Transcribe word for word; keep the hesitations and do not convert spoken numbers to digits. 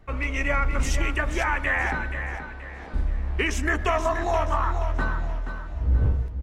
Мини-реактор «Шмидя» в яме! Из металлолома!